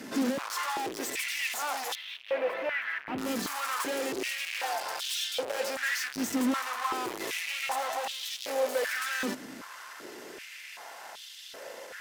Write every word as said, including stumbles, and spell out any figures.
Just to run around, you and make it